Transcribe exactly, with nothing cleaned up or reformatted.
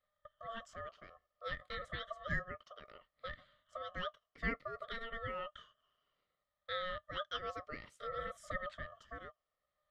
we had so much fun. Yeah, and it's like we all work together. Yeah. So we'd like carpool together to work. Uh, like it was a blast, and we had so much fun. Total